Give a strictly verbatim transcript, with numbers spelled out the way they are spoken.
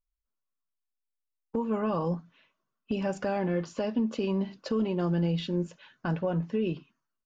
Overall, he has garnered seventeen Tony nominations and won three.